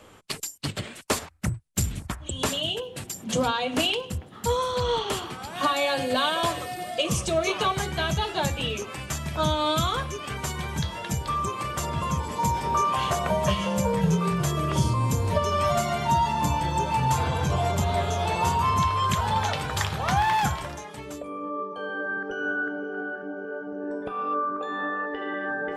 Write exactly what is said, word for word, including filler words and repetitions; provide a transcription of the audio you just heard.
Cleaning, driving. Hay Allah, एक story तो मैं दादा दादी. हाँ.